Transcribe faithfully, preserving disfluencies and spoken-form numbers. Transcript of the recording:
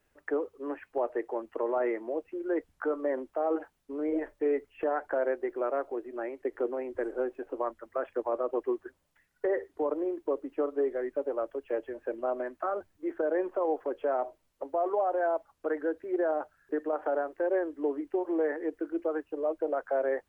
că nu-și poate controla emoțiile, că mental nu este cea care declara cu o zi înainte că nu interesează ce se va întâmpla și că va da totul. Pe, pornind pe picior de egalitate la tot ceea ce însemna mental, diferența o făcea valoarea, pregătirea, deplasarea în teren, loviturile, et cetera, toate celelalte la care